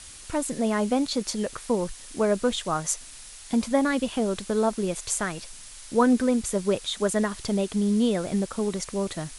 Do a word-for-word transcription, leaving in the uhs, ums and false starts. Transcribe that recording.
Presently I ventured to look forth where a bush was, and then I beheld the loveliest sight, one glimpse of which was enough to make me kneel in the coldest water.